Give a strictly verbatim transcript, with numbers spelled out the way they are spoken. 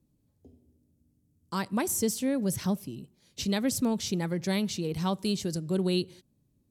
I, my sister was healthy. She never smoked. She never drank. She ate healthy. She was a good weight.